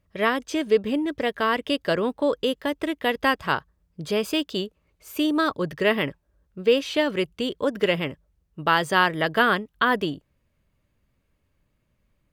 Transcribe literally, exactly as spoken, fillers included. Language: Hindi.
राज्य विभिन्न प्रकार के करों को एकत्र करता था, जैसे कि सीमा उद्ग्रहण, वेश्यावृत्ति उद्ग्रहण, बाजार लगान आदि।